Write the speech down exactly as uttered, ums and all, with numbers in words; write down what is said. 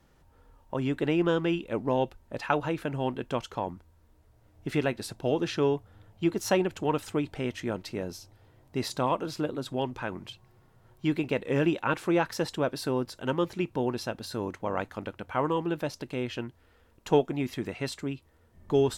or you can email me at rob at how dash haunted dot com. If you'd like to support the show, you could sign up to one of three Patreon tiers. They start at as little as one pound. You can get early ad-free access to episodes and a monthly bonus episode where I conduct a paranormal investigation, talking you through the history, ghosts,